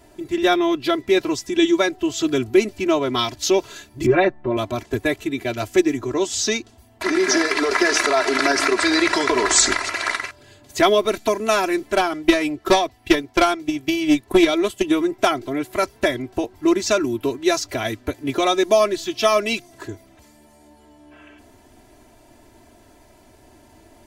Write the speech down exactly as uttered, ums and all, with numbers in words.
Quintiliano Giampietro stile Juventus del ventinove marzo, diretto alla parte tecnica da Federico Rossi. Dirige l'orchestra il maestro Federico Rossi. Stiamo per tornare entrambi in coppia, entrambi vivi qui allo studio, intanto nel frattempo lo risaluto via Skype Nicola De Bonis. Ciao Nick!